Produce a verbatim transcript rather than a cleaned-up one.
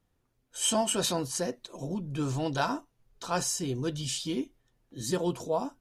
cent soixante-sept route de Vendat, tracé modifié, zéro trois,